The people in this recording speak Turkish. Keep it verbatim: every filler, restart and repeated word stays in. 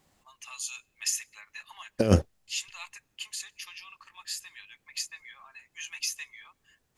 tarzı mesleklerde ama Evet. şimdi artık kimse çocuğunu kırmak istemiyor, dökmek istemiyor, hani üzmek istemiyor.